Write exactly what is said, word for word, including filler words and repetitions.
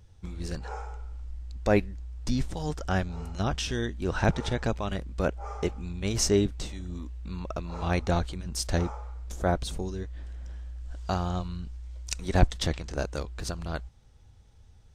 movies, and by default I'm not sure, you'll have to check up on it, but it may save to a My Documents type Fraps folder. Um, you'd have to check into that though, because I'm not